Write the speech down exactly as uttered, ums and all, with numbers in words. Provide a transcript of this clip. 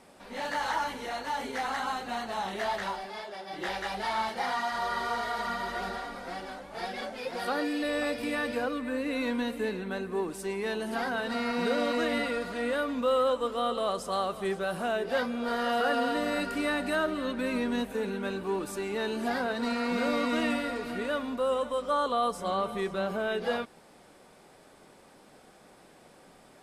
يا لا يا لا يا لا لا يا لا يا لا لا لا خليك يا قلبي مثل ملبوسي الهاني نظيف ينبض غلا صافي بها دمه خليك يا قلبي مثل ملبوسي الهاني نظيف ينبض غلا صافي بها دمه